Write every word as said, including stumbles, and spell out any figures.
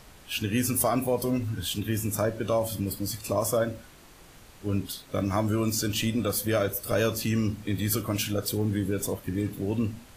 Das ist eine Riesenverantwortung, das ist ein riesen Zeitbedarf, das muss man sich klar sein. Und dann haben wir uns entschieden, dass wir als Dreierteam in dieser Konstellation, wie wir jetzt auch gewählt wurden,